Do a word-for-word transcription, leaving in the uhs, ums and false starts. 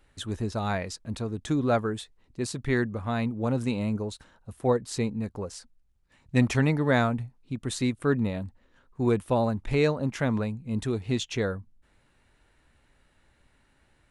with his eyes until the two lovers disappeared behind one of the angles of Fort Saint Nicholas. Then turning around, he perceived Ferdinand, who had fallen pale and trembling into his chair.